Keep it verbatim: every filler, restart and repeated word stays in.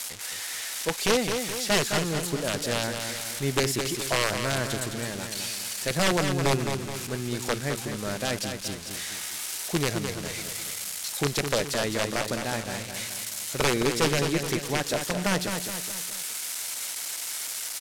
โอเคใช่ครั้งนึงคุณอาจจะมีเบสิกที่อ่อนมากจนคุณแม่รักแต่ถ้าวันหนึ่งมันมีคนให้คุณมาได้จริงๆคุณจะทำอย่างไรคุณจะเปิดใจยอมรับมันได้ไหมหรือจะยังยึดติดว่าจะต้องได้จาก